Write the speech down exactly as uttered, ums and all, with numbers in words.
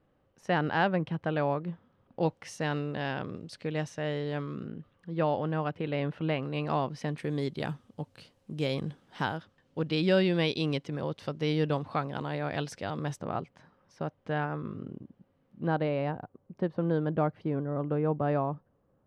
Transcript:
sen även katalog. Och sen eh, skulle jag säga eh, jag och några till är en förlängning av Century Media och Gain här. Och det gör ju mig inget emot, för det är ju de genrerna jag älskar mest av allt. Så att um, när det är typ som nu med Dark Funeral, då jobbar jag